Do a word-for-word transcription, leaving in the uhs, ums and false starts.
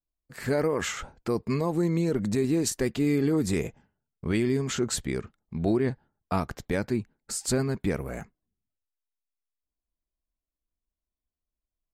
«Хорош, тут новый мир, где есть такие люди». Уильям Шекспир. «Буря», акт пятый, сцена первая.